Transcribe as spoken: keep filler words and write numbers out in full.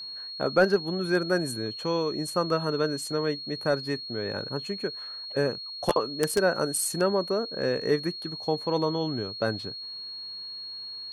Ya bence bunun üzerinden izleniyor. Çoğu insan da hani bence sinemaya gitmeyi tercih etmiyor yani. Ha çünkü e, ko- mesela hani sinemada e, evdeki gibi konfor alanı olmuyor bence.